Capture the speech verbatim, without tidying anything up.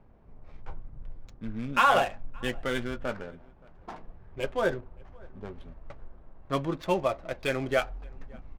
Mhm. Ale! Jak pojedeš retardér? Nepojedu. Dobře. No budu couvat, ať to jenom dělá.